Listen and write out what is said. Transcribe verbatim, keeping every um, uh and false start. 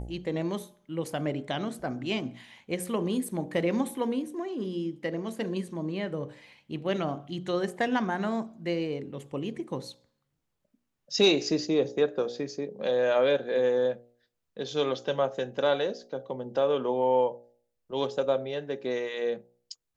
y tenemos los americanos también. Es lo mismo, queremos lo mismo y tenemos el mismo miedo. Y bueno, y todo está en la mano de los políticos. Sí, sí, sí, es cierto, sí, sí. Eh, a ver, eh, esos son los temas centrales que has comentado. Luego, luego está también de que